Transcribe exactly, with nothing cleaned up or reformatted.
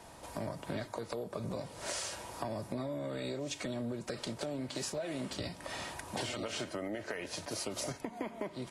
Вот, у меня какой-то опыт был. Вот, ну и ручки у меня были такие тоненькие, слабенькие. Ты что, на что вы намекаете-то, собственно? И